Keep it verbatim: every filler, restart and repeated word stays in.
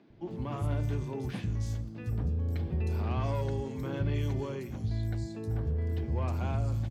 My devotion, how many ways do I have?